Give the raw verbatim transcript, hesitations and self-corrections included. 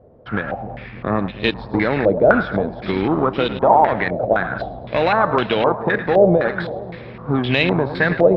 Um, it's the only gunsmith school with a dog in class. A Labrador Pit Bull mix, whose name is simply